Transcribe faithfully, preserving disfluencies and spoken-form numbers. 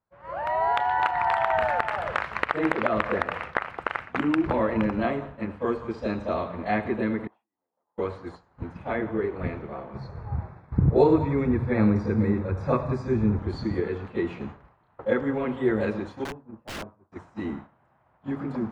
Think about that. You are in the ninth and first percentile in academic achievement across this entire great land of ours. All of you and your families have made a tough decision to pursue your education. Everyone here has its tools and talent to succeed. You can do